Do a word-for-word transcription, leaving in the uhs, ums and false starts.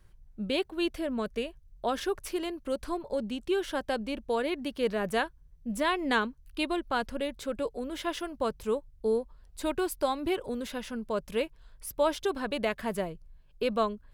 বেকউইথের মতে, অশোক ছিলেন প্রথম ও দ্বিতীয় শতাব্দীর পরের দিকের রাজা, যাঁর নাম কেবল পাথরের ছোট অনুশাসনপত্র ও ছোট স্তম্ভের অনুশাসনপত্রে স্পষ্টভাবে দেখা যায় এবং